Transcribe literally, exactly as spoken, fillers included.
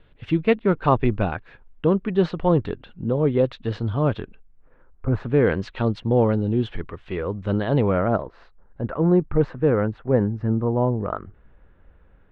If you get your copy back, don't be disappointed, nor yet disheartened. Perseverance counts more in the newspaper field than anywhere else, and only perseverance wins in the long run.